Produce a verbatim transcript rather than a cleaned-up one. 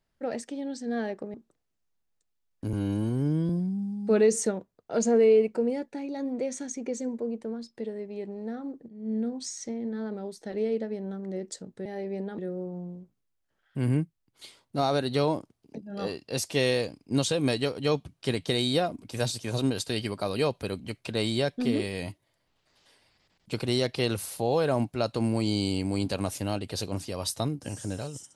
Pero es que yo no sé nada de comida. Por Mm, eso, o sea, de comida tailandesa sí que sé un poquito más, pero de Vietnam no sé nada. Me gustaría ir a Vietnam, de hecho, pero de Vietnam, pero, ujú. No, a ver, yo pero no. eh, es que no sé, me- yo, yo cre- creía, quizás, quizás me estoy equivocado yo, pero yo creía Ujú. que yo creía que el pho era un plato muy, muy internacional y que se conocía bastante en general.